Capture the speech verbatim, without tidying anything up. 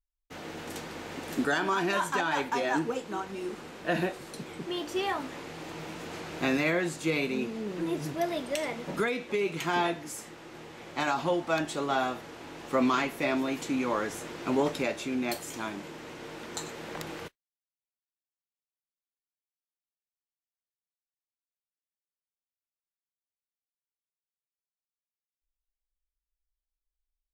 Grandma has dived in. I'm not waiting on you. Me too. And there's J D. Mm. It's really good. Great big hugs and a whole bunch of love from my family to yours. And we'll catch you next time.